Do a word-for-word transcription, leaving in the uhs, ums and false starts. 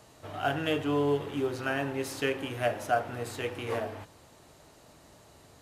अन्य जो योजनाएं निश्चय की है, सात निश्चय की है,